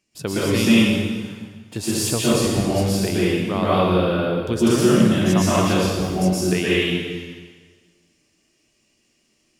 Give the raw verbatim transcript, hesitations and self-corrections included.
So we've so seen just Chelsea's Chelsea performances be rather blistering and some Chelsea's performances be